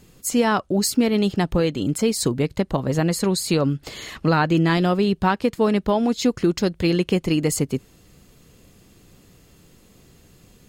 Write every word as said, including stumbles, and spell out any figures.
usmjerenih na pojedince i subjekte povezane s Rusijom. Vladin najnoviji paket vojne pomoći uključuje otprilike trideset